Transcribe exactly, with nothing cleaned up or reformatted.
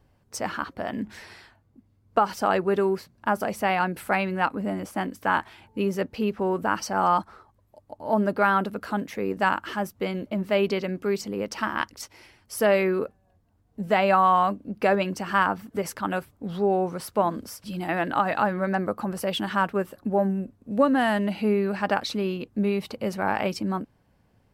to happen. But I would also, as I say, I'm framing that within the sense that these are people that are on the ground of a country that has been invaded and brutally attacked. So they are going to have this kind of raw response, you know. And I, I remember a conversation I had with one woman who had actually moved to Israel eighteen months